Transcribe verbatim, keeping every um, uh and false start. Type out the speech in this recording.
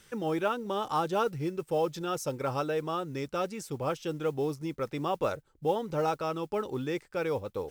મોઇરાંગમાં આઝાદ હિંદ ફૌજના સંગ્રહાલયમાં નેતાજી સુભાષચંદ્ર બોઝની પ્રતિમા પર બોમ્બ ધડાકાનો પણ ઉલ્લેખ કર્યો હતો.